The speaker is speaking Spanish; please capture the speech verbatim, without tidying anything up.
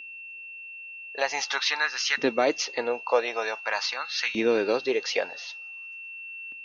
Las instrucciones de siete bytes en un código de operación seguido de dos direcciones.